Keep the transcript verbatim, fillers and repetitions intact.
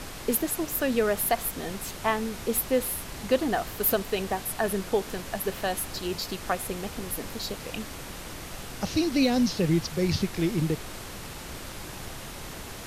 Is this also your assessment, and is this good enough for something that's as important as the first G H G pricing mechanism for shipping? I think the answer is basically in the